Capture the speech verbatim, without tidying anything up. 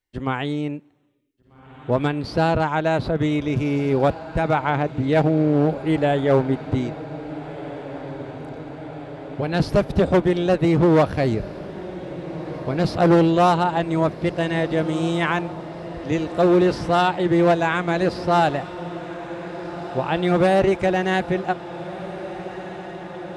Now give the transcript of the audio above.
أجمعين ومن سار على سبيله واتبع هديه إلى يوم الدين. ونستفتح بالذي هو خير، ونسأل الله أن يوفقنا جميعا للقول الصائب والعمل الصالح، وأن يبارك لنا في الأقوال